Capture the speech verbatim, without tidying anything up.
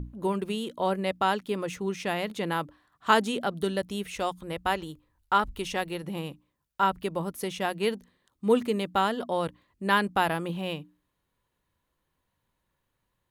गोंडवी और नेपाल के मशहूर शायर जनाब हाजी अब्दुल लतीफ़ शौक़ नेपाली आपके शागिर्द हैं। आपके बहुत से शागिर्द मुल्क नेपाल और नानपारा में हैं।